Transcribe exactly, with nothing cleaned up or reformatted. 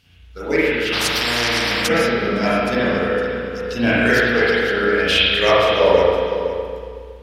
The waitress was pressing the amount of dinner, but then an earthquake occurred and she dropped low.